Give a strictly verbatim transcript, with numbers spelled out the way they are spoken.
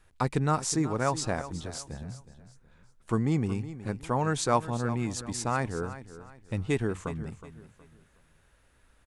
I could not see what else happened just then, for Mimi had thrown herself on her knees beside her and hid her from me.